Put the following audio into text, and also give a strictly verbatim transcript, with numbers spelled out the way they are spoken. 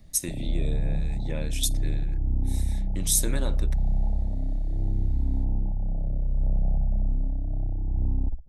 Séville euh, il y a juste euh, une semaine à peu près.